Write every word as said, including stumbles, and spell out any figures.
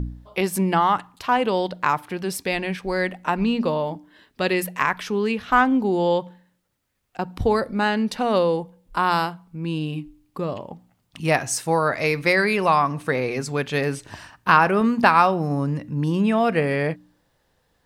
is not titled after the Spanish word amigo, but is actually Hangul, a portmanteau, amigo. Yes, for a very long phrase, which is 아름다운 미녀를